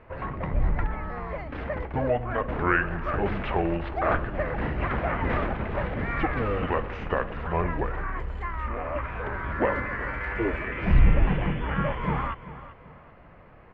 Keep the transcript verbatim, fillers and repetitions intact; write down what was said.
The one that brings untold agony to all that stands in my way. Well, all.